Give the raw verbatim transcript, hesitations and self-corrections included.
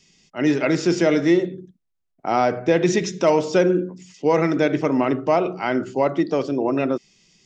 anesthesiology, uh, thirty-six thousand four hundred thirty for Manipal and forty thousand one hundred